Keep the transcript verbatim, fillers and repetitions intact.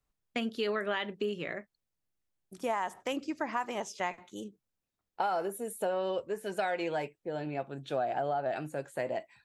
Thank you. We're glad to be here. Yes. Thank you for having us, Jackie. Oh, this is so, this is already like filling me up with joy. I love it. I'm so excited.